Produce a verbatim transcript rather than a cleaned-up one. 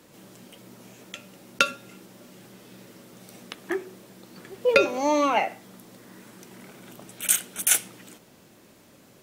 More.